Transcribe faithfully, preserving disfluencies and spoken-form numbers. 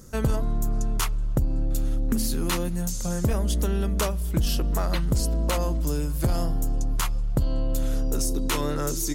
Мы сегодня поймем, что любовь лишь обман. Мы с тобой плывем, с тобой навсегда.